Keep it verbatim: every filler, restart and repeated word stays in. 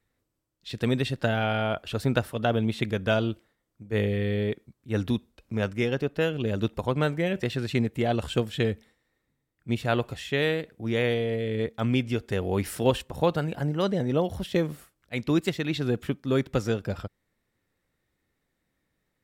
שתמיד יש את ה... שעושים את ההפרדה בין מי שגדל בילדות מאתגרת יותר, לילדות פחות מאתגרת, יש איזושהי נטייה לחשוב שמי שהיה לו קשה, הוא יהיה עמיד יותר, או יפרוש פחות, אני, אני לא יודע, אני לא חושב, האינטואיציה שלי שזה פשוט לא יתפזר ככה.